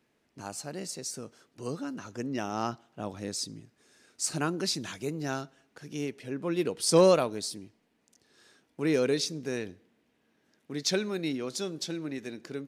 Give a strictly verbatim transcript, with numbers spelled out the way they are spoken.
나사렛에서 뭐가 나겠냐라고 하였습니다. 선한 것이 나겠냐? 그게 별 볼 일 없어 라고 했습니다. 우리 어르신들, 우리 젊은이, 요즘 젊은이들은 그런